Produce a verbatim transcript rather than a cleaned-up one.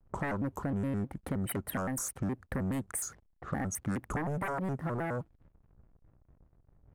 کار میکنید که میشه ترانسکریپت و میکس. ترانسکریپت کنید حالا